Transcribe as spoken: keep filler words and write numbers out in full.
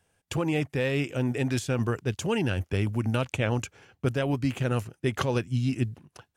twenty-eighth day in, in December, the twenty-ninth day would not count, but that would be kind of, they call it